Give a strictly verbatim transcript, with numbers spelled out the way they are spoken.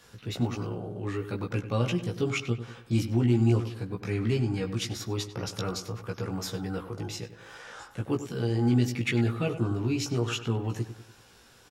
То есть можно уже как бы предположить о том, что есть более мелкие как бы проявления необычных свойств пространства, в котором мы с вами находимся. Так вот, немецкий ученый Хартман выяснил, что вот эти